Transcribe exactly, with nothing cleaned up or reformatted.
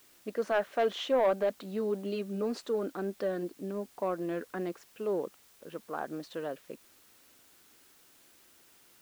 because I felt sure that you would leave no stone unturned, no corner unexplored, replied Mister Elphick.